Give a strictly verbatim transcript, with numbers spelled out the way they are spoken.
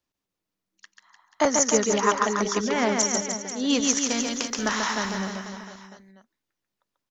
Azger yeɛqel gma-s, yid-s kan i k-tmeḥḥen.